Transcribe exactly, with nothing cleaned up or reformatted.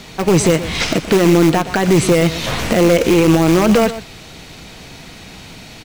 কইছে একটু এমন ধাক্কা দিছে তাহলে এই মনোদর